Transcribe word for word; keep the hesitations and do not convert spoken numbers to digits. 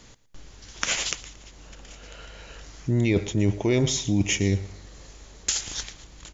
нет ни в коем случае